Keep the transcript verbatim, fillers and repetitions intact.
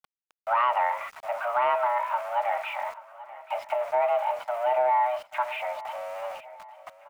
Rather, the grammar of literature is converted into literary structures and meanings.